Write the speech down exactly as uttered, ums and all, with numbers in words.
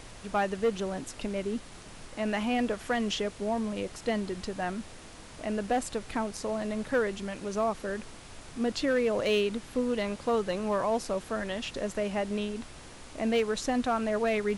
by the Vigilance Committee, and the hand of friendship warmly extended to them, and the best of counsel and encouragement was offered. Material aid, food and clothing were also furnished as they had need, and they were sent on their way